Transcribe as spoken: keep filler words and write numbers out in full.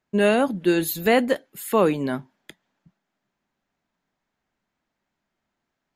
de Svend Foyn.